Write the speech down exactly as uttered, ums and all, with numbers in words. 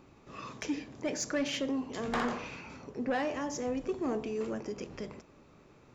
Okay, next question. Um, do I ask everything or do you want to take turns?